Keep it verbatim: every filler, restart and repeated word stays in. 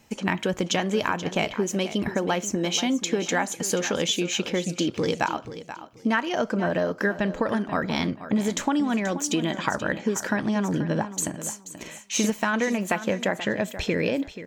to connect with a Gen Z advocate who is making her life's mission to address a social issue she cares deeply about. Nadia Okamoto grew up in Portland, Oregon, and is a twenty-one-year-old student at Harvard who is currently on a leave of absence. She's a founder and executive director of Period,